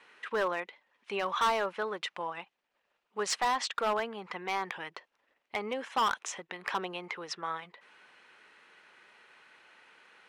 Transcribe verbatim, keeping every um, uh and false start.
Twillard, the Ohio village boy, was fast growing into manhood, and new thoughts had been coming into his mind.